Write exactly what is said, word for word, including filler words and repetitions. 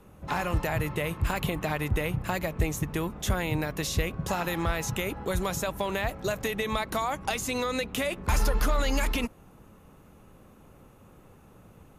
I don't die today, I can't die today. I got things to do, trying not to shake. Plotting my escape, where's my cell phone at? Left it in my car, icing on the cake. I start crawling, I can